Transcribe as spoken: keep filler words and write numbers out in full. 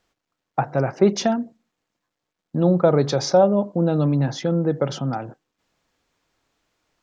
Hasta la fecha, nunca ha rechazado una nominación de personal.